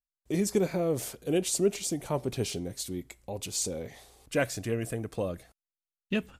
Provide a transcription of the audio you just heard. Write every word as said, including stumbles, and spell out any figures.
he's going to have an, some interesting competition next week, I'll just say. Jackson, do you have anything to plug? Yep.